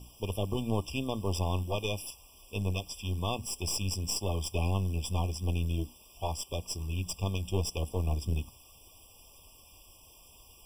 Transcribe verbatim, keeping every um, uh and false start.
But if I bring more team members on, what if in the next few months the season slows down and there's not as many new prospects and leads coming to us, therefore not as many